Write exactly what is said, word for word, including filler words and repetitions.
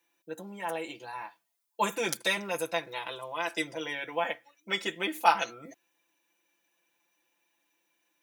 แล้วต้องมีอะไรอีกล่ะโอ๊ยตื่นเต้นเราจะแต่งงานแล้วว่าติมทะเลด้วยไม่คิดไม่ฝัน